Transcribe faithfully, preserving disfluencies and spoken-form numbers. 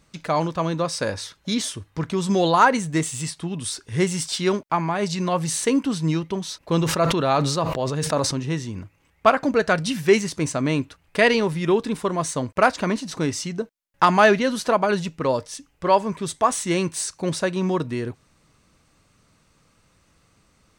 vertical no tamanho do acesso. Isso porque os molares desses estudos resistiam a mais de novecentos newtons quando fraturados após a restauração de resina. Para completar de vez esse pensamento, querem ouvir outra informação praticamente desconhecida? A maioria dos trabalhos de prótese provam que os pacientes conseguem morder